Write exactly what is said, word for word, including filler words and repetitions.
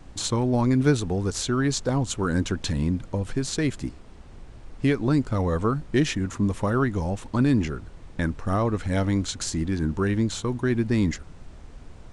so long invisible that serious doubts were entertained of his safety. He at length, however, issued from the fiery gulf uninjured, and proud of having succeeded in braving so great a danger.